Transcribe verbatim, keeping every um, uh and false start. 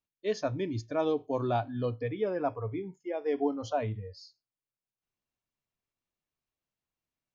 Es administrado por la Lotería de la Provincia de Buenos Aires.